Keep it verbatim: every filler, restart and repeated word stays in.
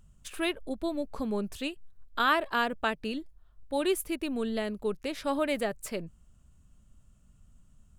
মহারাষ্ট্রের উপমুখ্যমন্ত্রী আর আর পাটিল পরিস্থিতি মূল্যায়ন করতে শহরে যাচ্ছেন।